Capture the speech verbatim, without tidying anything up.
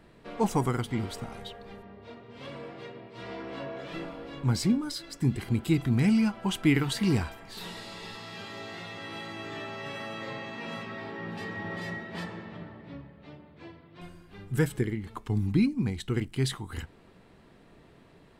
ο Θόδωρας Λιωστάς. Μαζί μας στην τεχνική επιμέλεια ο Σπύρος Ηλιάδης. Δεύτερη εκπομπή με ιστορικές ηχογραφίες.